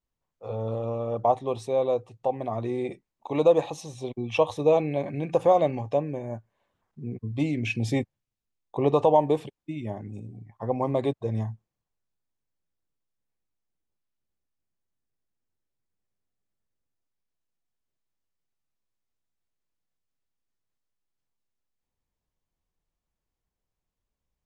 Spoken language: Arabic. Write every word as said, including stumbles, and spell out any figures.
آه، ابعت له رسالة تطمن عليه. كل ده بيحسس الشخص ده ان ان انت فعلا مهتم بيه، مش نسيت. كل ده طبعا بيفرق فيه، يعني حاجة مهمة جدا يعني.